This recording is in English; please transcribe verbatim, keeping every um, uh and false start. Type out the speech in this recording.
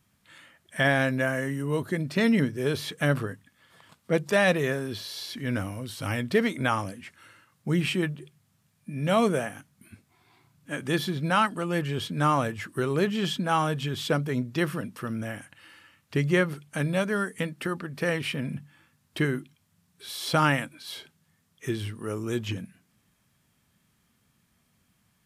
And uh, you will continue this effort. But that is, you know, scientific knowledge. We should know that. This is not religious knowledge. Religious knowledge is something different from that. To give another interpretation to science is religion.